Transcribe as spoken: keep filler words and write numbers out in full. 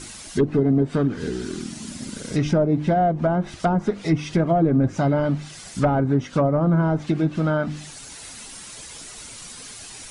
به طور مثال اشاره کرد، بحث بحث اشتغال مثلا ورزشکاران هست که بتونن